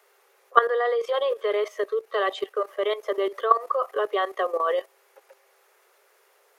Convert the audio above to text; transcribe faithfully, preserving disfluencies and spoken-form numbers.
Quando la lesione interessa tutta la circonferenza del tronco, la pianta muore.